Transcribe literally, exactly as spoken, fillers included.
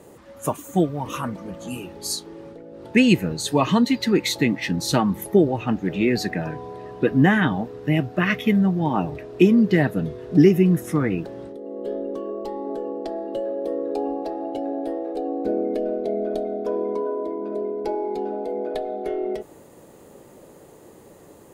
for four hundred years. Beavers were hunted to extinction some four hundred years ago, but now they're back in the wild, in Devon, living free.